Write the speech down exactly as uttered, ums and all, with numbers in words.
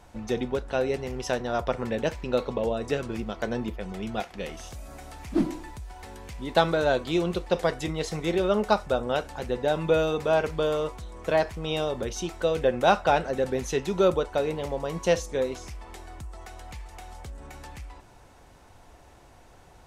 Jadi buat kalian yang misalnya lapar mendadak, tinggal ke bawah aja beli makanan di Family Mart, guys. Ditambah lagi untuk tempat gymnya sendiri lengkap banget. Ada dumbbell, barbell, treadmill, bicycle, dan bahkan ada benchnya juga buat kalian yang mau main chest, guys.